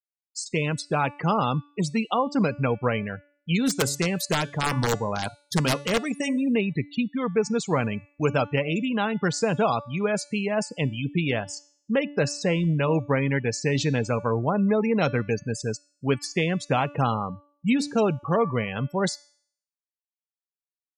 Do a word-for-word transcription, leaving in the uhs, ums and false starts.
Stamps dot com is the ultimate no-brainer. Use the Stamps dot com mobile app to mail everything you need to keep your business running with up to eighty-nine percent off U S P S and U P S. Make the same no-brainer decision as over one million other businesses with Stamps dot com. Use code PROGRAM for